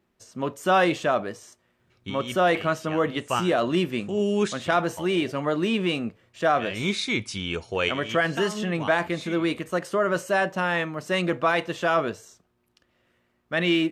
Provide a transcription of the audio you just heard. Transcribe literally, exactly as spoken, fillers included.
Motzai Shabbos. Motzai comes from the word Yetzia, leaving. When Shabbos leaves, when we're leaving Shabbos. And we're transitioning back into the week. It's like sort of a sad time. We're saying goodbye to Shabbos. Many